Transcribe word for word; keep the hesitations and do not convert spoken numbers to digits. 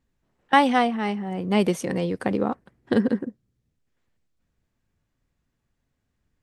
はいはいはいはい。ないですよね、ゆかりは。